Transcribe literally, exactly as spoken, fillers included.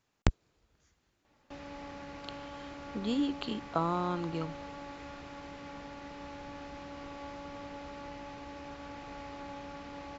дикий ангел